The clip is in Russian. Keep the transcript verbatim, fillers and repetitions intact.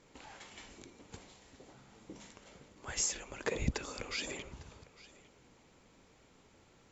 мастер и маргарита хороший фильм